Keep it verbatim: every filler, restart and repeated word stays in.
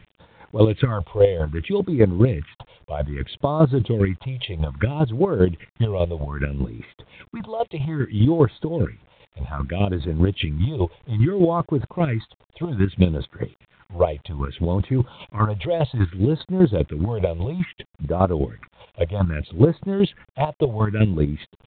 Well, it's our prayer that you'll be enriched by the expository teaching of God's Word here on The Word Unleashed. We'd love to hear your story and how God is enriching you in your walk with Christ through this ministry. Write to us, won't you? Our address is listeners at the word unleashed dot org. Again, that's listeners at the word unleashed